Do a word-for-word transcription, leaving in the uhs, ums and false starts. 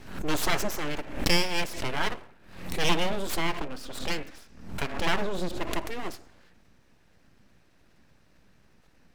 nos hace saber qué esperar, y lo mismo sucede con nuestros clientes. Captar sus expectativas.